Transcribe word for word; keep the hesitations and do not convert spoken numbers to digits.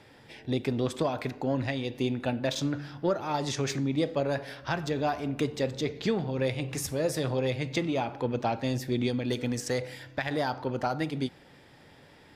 लेकिन दोस्तों आखिर कौन है ये तीन कंटेस्टेंट और आज सोशल मीडिया पर हर जगह इनके चर्चे क्यों हो रहे हैं, किस वजह से हो रहे हैं, चलिए आपको बताते हैं इस वीडियो में। लेकिन इससे पहले आपको बता दें कि